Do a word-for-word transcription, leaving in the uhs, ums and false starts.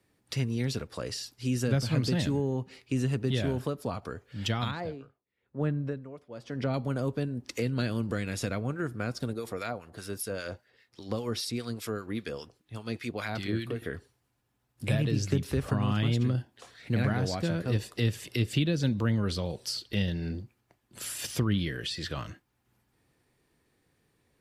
ten years at a place. He's a That's habitual, he's a habitual yeah. flip-flopper. Job I, when the Northwestern job went open, in my own brain, I said, I wonder if Matt's going to go for that one because it's a lower ceiling for a rebuild. He'll make people happier Dude, quicker. That is the prime Nebraska. If if if he doesn't bring results in three years, he's gone.